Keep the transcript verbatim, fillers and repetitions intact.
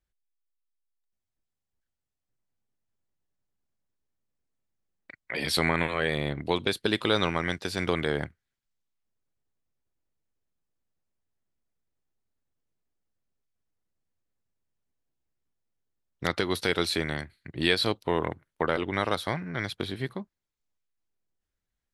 Eso, mano, eh, vos ves películas normalmente es en donde... No te gusta ir al cine. ¿Y eso por, por alguna razón en específico?